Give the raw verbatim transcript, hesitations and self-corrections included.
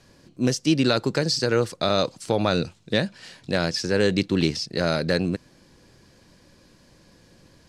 mesti dilakukan secara uh, formal, ya, ya, secara ditulis, ya, dan